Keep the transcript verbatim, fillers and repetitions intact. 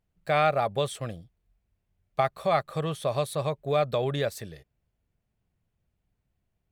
କା ରାବ ଶୁଣି, ପାଖ ଆଖରୁ ଶହ ଶହ କୁଆ ଦଉଡ଼ି ଆସିଲେ ।